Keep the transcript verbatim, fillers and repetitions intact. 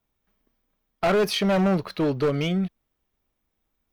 Arăți și mai mult cu tu-l domini